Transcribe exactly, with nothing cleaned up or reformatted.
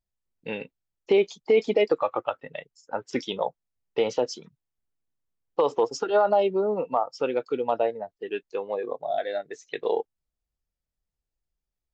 うん。定期、定期代とかかかってないです。あの、月の電車賃。そうそうそう、それはない分、まあ、それが車代になってるって思えば、まあ、あれなんですけど、